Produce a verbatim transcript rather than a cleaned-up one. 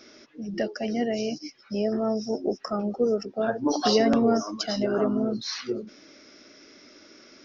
zidakanyaraye niyo mpamvu ukangurirwa kuyanywa cyane buri munsi